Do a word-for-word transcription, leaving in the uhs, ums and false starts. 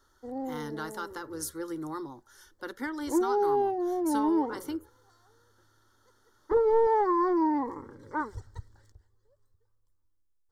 And I thought that was really normal. But apparently it's not normal. So I think...